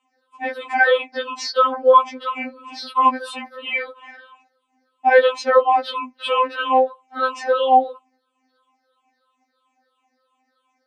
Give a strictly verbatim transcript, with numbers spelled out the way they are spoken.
Items are watching from the C P U. Items are watching until until